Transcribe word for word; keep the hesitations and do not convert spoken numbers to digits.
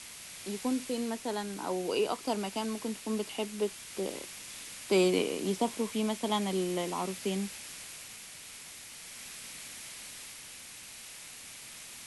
يكون فين مثلًا أو إيه أكتر مكان ممكن تكون بتحب ت ت يسافروا فيه مثلًا ال العروسين؟